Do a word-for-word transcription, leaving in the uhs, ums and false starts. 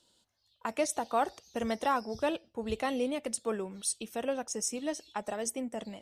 Aquest acord permetrà a Google publicar en línia aquests volums i fer-los accessibles a través d'Internet.